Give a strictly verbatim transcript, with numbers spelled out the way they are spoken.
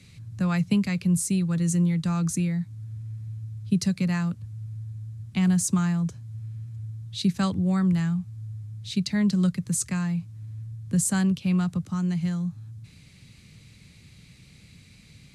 though I think I can see what is in your dog's ear." He took it out. Anna smiled. She felt warm now. She turned to look at the sky. The sun came up upon the hill.